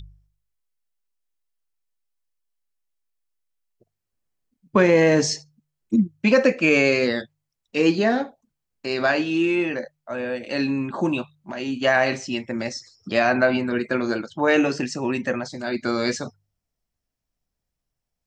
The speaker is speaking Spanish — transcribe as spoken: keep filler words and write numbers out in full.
Pues fíjate que ella eh, va a ir eh, en junio, va a ir ya el siguiente mes. Ya anda viendo ahorita lo de los vuelos, el seguro internacional y todo eso.